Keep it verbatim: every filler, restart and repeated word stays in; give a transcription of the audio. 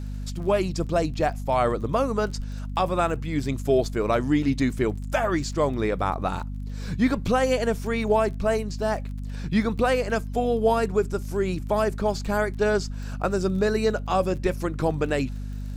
way to play Jetfire at the moment other than abusing Force Field. I really do feel very strongly about that. You can play it in a free wide planes deck. You can play it in a four wide with the free five cost characters, and there's a million other different combinations.